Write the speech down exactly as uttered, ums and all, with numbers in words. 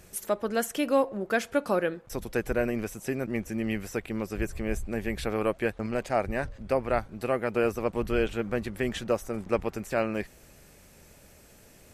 Podlaskiego Łukasz Prokorym. Są tutaj tereny inwestycyjne, między innymi w Wysokim Mazowieckim jest największa w Europie mleczarnia. Dobra droga dojazdowa powoduje, że będzie większy dostęp dla potencjalnych